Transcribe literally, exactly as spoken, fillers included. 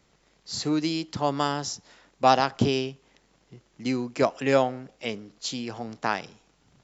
Sudhir Thomas Vadaketh Liew Geok Leong and Chee Hong Tat